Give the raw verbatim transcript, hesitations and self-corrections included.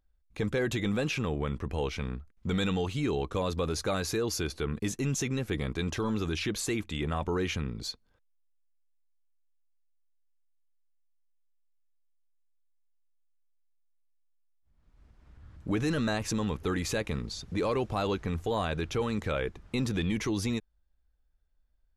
Compared to conventional wind propulsion, the minimal heel caused by the SkySail system is insignificant in terms of the ship's safety and operations. Within a maximum of thirty seconds, the autopilot can fly the towing kite into the neutral zenith